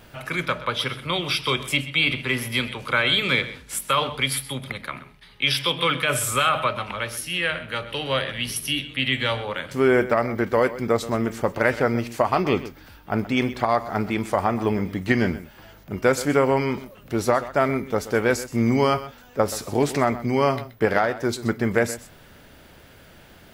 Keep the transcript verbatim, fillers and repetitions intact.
открыто подчеркнул, что теперь президент Украины стал преступником. И что только с Западом Россия готова вести переговоры. Das würde dann bedeuten, dass man mit Verbrechern nicht verhandelt, an dem Tag, an dem Verhandlungen beginnen. Und das wiederum besagt dann, dass der Westen nur, dass Russland nur bereit ist, mit dem Westen